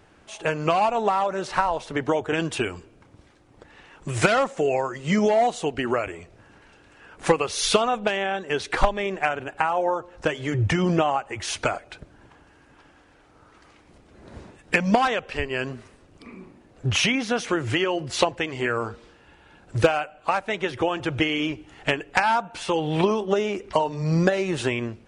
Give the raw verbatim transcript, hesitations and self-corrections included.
and not allowed his house to be broken into. Therefore, you also be ready. For the Son of Man is coming at an hour that you do not expect. In my opinion, Jesus revealed something here that I think is going to be an absolutely amazing